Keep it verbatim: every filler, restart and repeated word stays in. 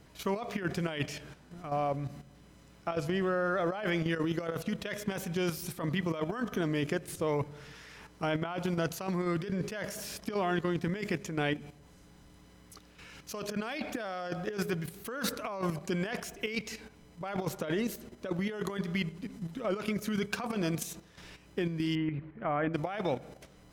show up here tonight. Um, as we were arriving here, we got a few text messages from people that weren't going to make it, so I imagine that some who didn't text still aren't going to make it tonight. So tonight uh, is the first of the next eight Bible studies that we are going to be looking through the covenants in the uh, in the Bible.